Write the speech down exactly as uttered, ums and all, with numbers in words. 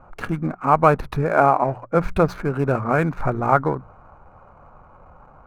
Kriegen arbeitete er auch öfters für Reedereien, Verlage